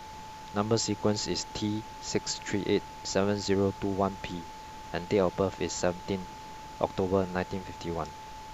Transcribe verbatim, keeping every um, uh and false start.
Number sequence is T six three eight seven zero two one P and date of birth is seventeen October nineteen fifty one.